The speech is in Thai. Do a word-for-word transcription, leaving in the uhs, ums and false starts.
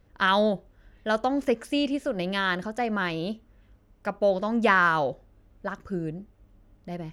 เอาเราต้องเซ็กซี่ที่สุดในงานเข้าใจไหมกระโปรงต้องยาวลากพื้นได้ไหม